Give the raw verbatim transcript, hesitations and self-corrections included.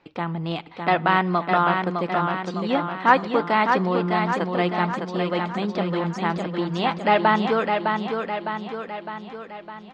កម្មម្នាក់ដែលបានមកដល់ប្រទេសកម្ពុជាហើយធ្វើការជាមួយនឹងស្ត្រីកម្ពុជាវ័យក្មេងចំនួនសាមសិបពីរនាក់ដែលបានយល់ដែលបានយល់ដែលបានយល់ដែលបានយល់ដែលបាន